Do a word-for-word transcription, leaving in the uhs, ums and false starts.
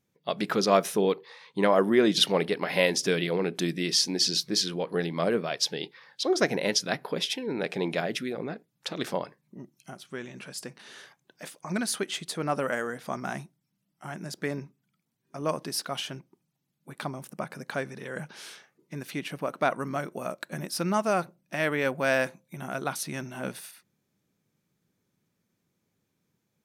uh, because I've thought, you know, I really just want to get my hands dirty. I want to do this, and this is this is what really motivates me. As long as they can answer that question and they can engage with on that, totally fine. That's really interesting. If I'm going to switch you to another area, if I may. All right, and there's been a lot of discussion. We come off the back of the COVID era in the future of work about remote work, and it's another area where, you know, Atlassian have